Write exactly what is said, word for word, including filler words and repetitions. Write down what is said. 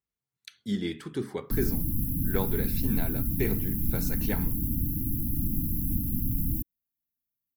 Il est toutefois présent lors de la finale perdue face à Clermont.